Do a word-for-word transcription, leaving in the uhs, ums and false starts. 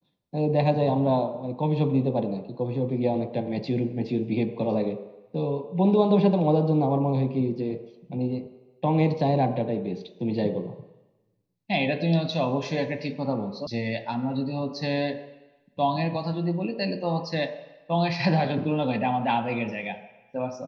আহ, দেখা যায় আমরা মানে কফি শপ নিতে পারি না, কি কফি শপে গিয়ে অনেকটা ম্যাচিউর ম্যাচিউর বিহেভ করা লাগে। তো বন্ধু বান্ধবের সাথে মজার জন্য আমার মনে হয় কি যে মানে টং এর চায়ের আড্ডাটাই বেস্ট, তুমি যাই বলো। হ্যাঁ, এটা তুমি হচ্ছে অবশ্যই একটা ঠিক কথা বলছো যে আমরা যদি হচ্ছে টং এর কথা যদি বলি তাহলে তো হচ্ছে টং এর সাথে আসলে তুলনা করি, এটা আমাদের আবেগের জায়গা, বুঝতে পারছো?